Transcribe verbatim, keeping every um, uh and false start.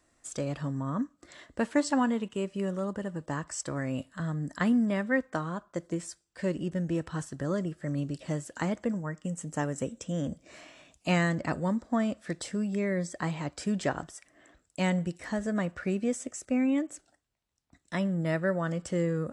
stay-at-home mom. But first I wanted to give you a little bit of a backstory. Um, I never thought that this could even be a possibility for me because I had been working since I was eighteen. And at one point for two years, I had two jobs. And because of my previous experience, I never wanted to